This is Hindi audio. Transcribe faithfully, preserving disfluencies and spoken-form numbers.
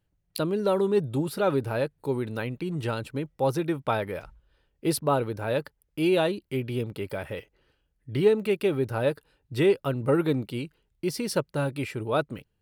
तमिलनाडु में दूसरा विधायक कोविड नाइनटीन जांच में पॉजिटिव पाया गया, इस बार विधायक एआईएडीएमके का है। डीएमके के विधायक जे. अनबझगन की इसी सप्ताह की शुरुआत में